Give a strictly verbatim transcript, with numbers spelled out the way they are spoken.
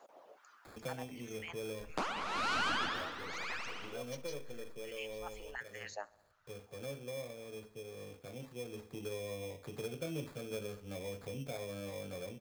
Ahora mismo me... Igualmente el suelo finlandesa. Pues ponerlo, a ver, este, estamos del estilo que creo que también son de los ochenta o noventa.